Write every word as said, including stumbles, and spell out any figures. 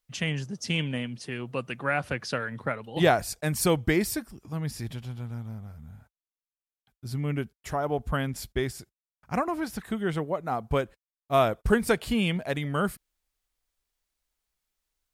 changed the team name to, but the graphics are incredible. Yes, and so basically, let me see. Zamunda Tribal Prince, basic. I don't know if it's the Cougars or whatnot, but uh, Prince Akeem, Eddie Murphy.